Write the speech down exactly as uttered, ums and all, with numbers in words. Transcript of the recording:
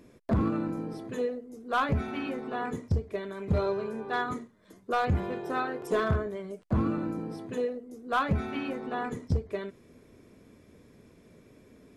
It's blue like the Atlantic, and I'm going down like the Titanic. It's blue like the Atlantic, and